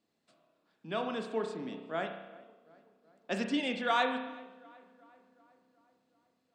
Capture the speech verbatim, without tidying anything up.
No one is forcing me, right? As a teenager, I would